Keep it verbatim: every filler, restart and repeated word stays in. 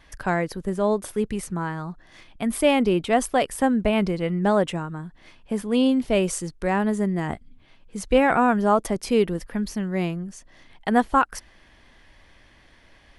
cards with his old sleepy smile, and Sandy, dressed like some bandit in melodrama, his lean face as brown as a nut, his bare arms all tattooed with crimson rings, and the fox